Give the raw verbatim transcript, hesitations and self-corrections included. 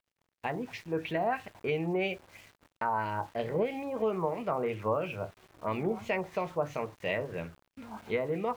Alix Leclerc est né à Rémiremont dans les Vosges en mille cinq cent soixante-seize et elle est morte